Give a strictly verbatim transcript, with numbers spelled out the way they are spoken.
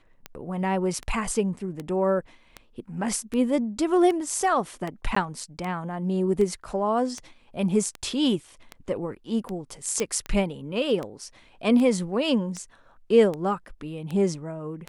But when I was passing through the door, it must be the divil himself that pounced down on me with his claws, and his teeth that were equal to sixpenny nails, and his wings, ill luck being his road.